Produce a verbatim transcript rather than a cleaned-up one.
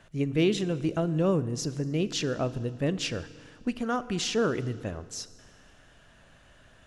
The invasion of the unknown is of the nature of an adventure. We cannot be sure in advance.